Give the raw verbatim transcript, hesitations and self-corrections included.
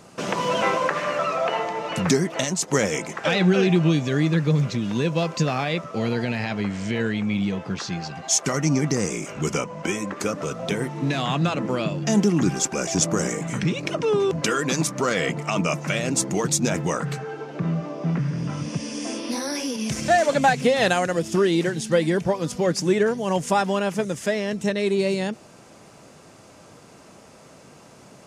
Dirt and Sprague. I really do believe they're either going to live up to the hype or they're going to have a very mediocre season. Starting your day with a big cup of dirt. No, I'm not a bro. And a little splash of Sprague. Peekaboo. Dirt and Sprague on the Fan Sports Network. Hey, welcome back in. Hour number three, Dirt and Sprague here, Portland Sports Leader, one oh five point one F M, The Fan, ten eighty A M.